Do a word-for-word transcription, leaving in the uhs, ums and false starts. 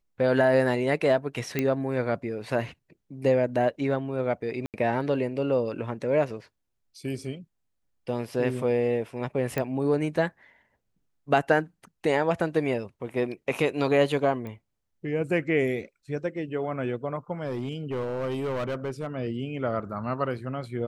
Pero la adrenalina que da porque eso iba muy rápido, o sea, es- de verdad iba muy rápido y me quedaban doliendo lo- los antebrazos. Sí, sí. Entonces Y fue, fue una experiencia muy bonita. Bastante, tenía bastante miedo porque es que no quería chocarme. fíjate que, fíjate que yo, bueno, yo conozco Medellín, yo he ido varias veces a Medellín y la verdad me pareció una ciudad